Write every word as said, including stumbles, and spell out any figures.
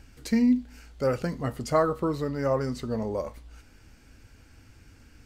that I think my photographers in the audience are going to love.